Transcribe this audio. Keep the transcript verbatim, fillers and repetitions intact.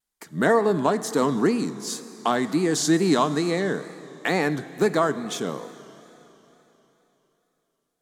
Marilyn Lightstone reads Idea City on the Air and The Garden Show.